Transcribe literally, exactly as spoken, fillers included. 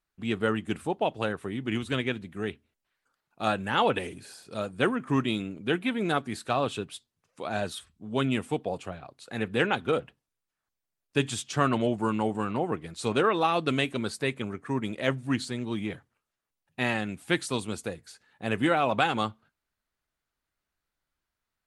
be a very good football player for you, but he was going to get a degree. Uh, nowadays, uh, they're recruiting, they're giving out these scholarships as one-year football tryouts. And if they're not good, they just turn them over and over and over again. So they're allowed to make a mistake in recruiting every single year and fix those mistakes. And if you're Alabama,